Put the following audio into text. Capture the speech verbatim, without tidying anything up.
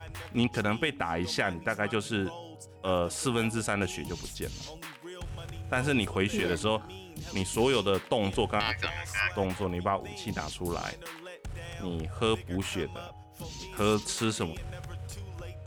你可能被打一下，你大概就是呃四分之三的血就不见了。但是你回血的时候，你所有的动作跟动作，你把武器拿出来，你喝补血的，喝吃什么，